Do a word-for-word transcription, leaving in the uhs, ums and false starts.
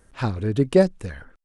How did it get there?